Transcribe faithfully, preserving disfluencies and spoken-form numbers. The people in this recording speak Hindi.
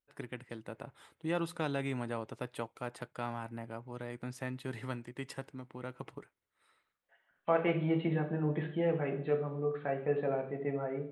क्रिकेट खेलता था, तो यार उसका अलग ही मजा होता था, चौका छक्का मारने का, पूरा एकदम सेंचुरी बनती थी छत में पूरा का पूरा। और एक ये चीज आपने नोटिस किया है भाई, जब हम लोग साइकिल चलाते थे भाई,